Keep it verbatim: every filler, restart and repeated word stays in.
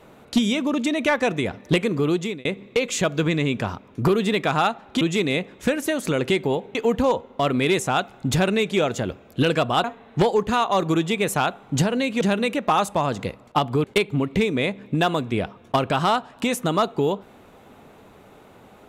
कि ये गुरुजी ने क्या कर दिया, लेकिन गुरुजी ने एक शब्द भी नहीं कहा। गुरुजी ने कहा कि गुरुजी ने फिर से उस लड़के को उठो और मेरे साथ झरने की ओर चलो। लड़का बाहर वो उठा और गुरुजी के साथ झरने की झरने के पास पहुंच गए। अब गुरु एक मुट्ठी में नमक दिया और कहा कि इस नमक को